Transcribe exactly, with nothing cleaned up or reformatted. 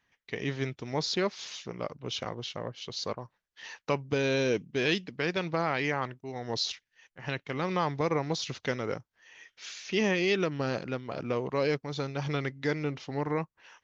كايفنت مصيف، لا بشع بشع وحش الصراحة. طب آه، بعيد بعيدا بقى ايه عن جوه مصر، احنا اتكلمنا عن بره مصر في كندا. فيها ايه لما لما لو رأيك مثلا ان احنا نتجنن في مرة